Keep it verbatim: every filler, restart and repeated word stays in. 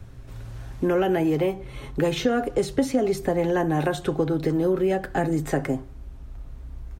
Nola nahi ere, gaixoak espezialistaren lana erraztuko duten neurriak har ditzake.